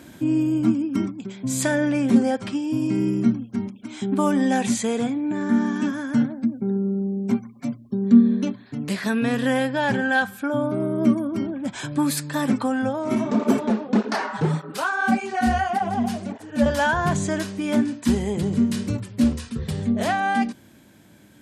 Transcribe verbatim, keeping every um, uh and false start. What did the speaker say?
Salir de aquí, volar serena. Déjame regar la flor, buscar color. Baile de la serpiente.